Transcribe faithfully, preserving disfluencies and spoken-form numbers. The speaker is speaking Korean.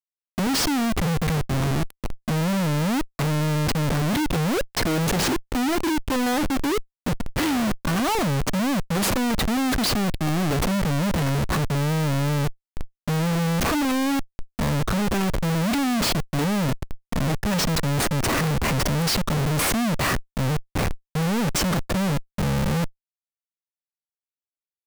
열심히 들어보라고 음, 음, 정답으로 좋은 소식 들려드릴게요. 아, 저는 벌써 좋은 소식이 예상됩니다. 음, 삼월 어, 거의 다 되는 이런 시기에 목표하신 점수 잘 달성하실 거라고 믿습니다.